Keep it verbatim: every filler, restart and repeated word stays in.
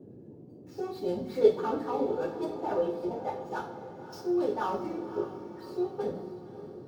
苏洵是唐朝武则天在位时的宰相，苏味道日苦，苏愤